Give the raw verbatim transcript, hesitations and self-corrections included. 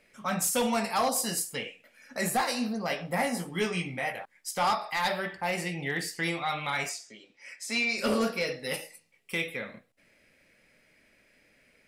on someone else's thing. Is that even like, that is really meta. Stop advertising your stream on my stream. See, look at this. Kick him.